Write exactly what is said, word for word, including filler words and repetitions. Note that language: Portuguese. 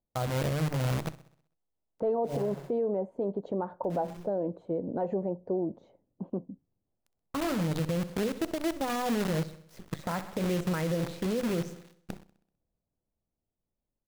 Tem outro filme, assim, que te marcou bastante na juventude? Ah, na juventude teve vários. Se puxar aqueles mais antigos,